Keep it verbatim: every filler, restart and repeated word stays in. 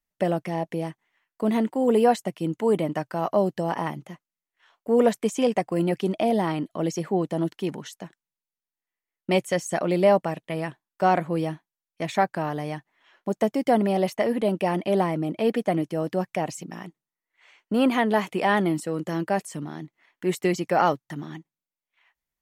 pelokääpiä, kun hän kuuli jostakin puiden takaa outoa ääntä. Kuulosti siltä, kuin jokin eläin olisi huutanut kivusta. Metsässä oli leopardeja, karhuja ja shakaaleja, mutta tytön mielestä yhdenkään eläimen ei pitänyt joutua kärsimään. Niin hän lähti äänen suuntaan katsomaan, pystyisikö auttamaan.